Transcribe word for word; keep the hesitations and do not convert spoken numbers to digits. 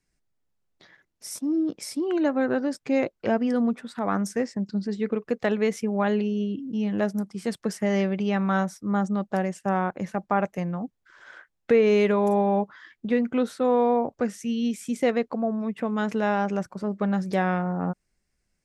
Sí, sí, la verdad es que ha habido muchos avances, entonces yo creo que tal vez igual y, y en las noticias pues se debería más, más notar esa, esa parte, ¿no? Pero yo incluso, pues sí, sí se ve como mucho más las, las cosas buenas ya